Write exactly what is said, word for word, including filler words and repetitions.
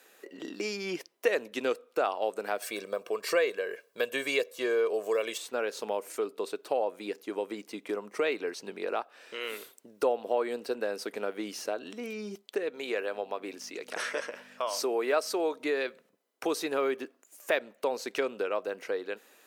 liten gnutta av den här filmen på en trailer. Men du vet ju, och våra lyssnare som har följt oss ett tag vet ju vad vi tycker om trailers numera. Mm. De har ju en tendens att kunna visa lite mer än vad man vill se kanske. Ja. Så jag såg eh, på sin höjd femton sekunder av den trailern.